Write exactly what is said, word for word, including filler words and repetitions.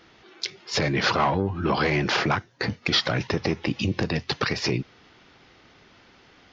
Seine Frau Lorraine Flack gestaltete die Internetpräsenz.